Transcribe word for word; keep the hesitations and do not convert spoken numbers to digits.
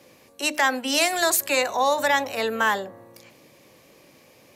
y también los que obran el mal.